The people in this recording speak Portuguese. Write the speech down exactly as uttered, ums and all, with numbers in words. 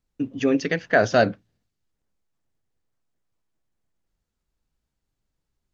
de onde você quer ficar, sabe?